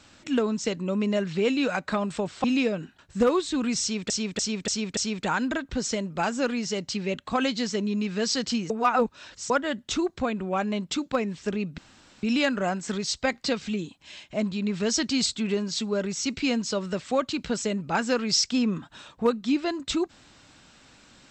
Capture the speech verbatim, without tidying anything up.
Loans at nominal value account for five billion. Those who received received received received received one hundred percent bursaries at T V E T colleges and universities. Wow, awarded two point one and two point three billion rands respectively, and university students who were recipients of the forty percent bursary scheme were given two